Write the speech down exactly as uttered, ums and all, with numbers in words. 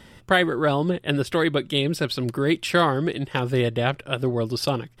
Private Realm and the Storybook games have some great charm in how they adapt Otherworld of Sonic.